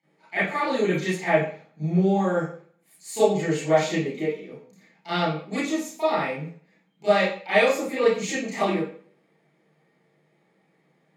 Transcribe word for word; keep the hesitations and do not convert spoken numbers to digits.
I probably would have just had more soldiers rush in to get you, um, which is fine, but I also feel like you shouldn't tell your